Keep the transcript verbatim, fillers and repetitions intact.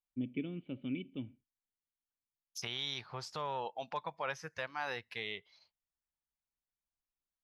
Me quiero un sazonito. Sí, justo un poco por ese tema de que